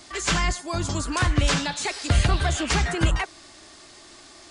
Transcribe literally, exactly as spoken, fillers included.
This last words was my name. Now check it. I'm resurrecting it.